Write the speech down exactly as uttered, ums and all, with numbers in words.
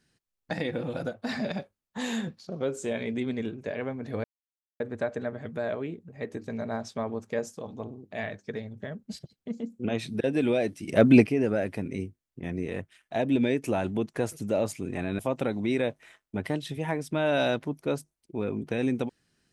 ايوه هو ده. فبس يعني دي من ال- تقريبا من الهوايات بتاعتي اللي انا بحبها قوي، حته ان انا اسمع بودكاست وافضل قاعد كده يعني فاهم. ماشي، ده دلوقتي. قبل كده بقى كان ايه يعني؟ آه، قبل ما يطلع البودكاست ده اصلا، يعني انا فترة كبيرة ما كانش في حاجة اسمها بودكاست، ومتهيألي انت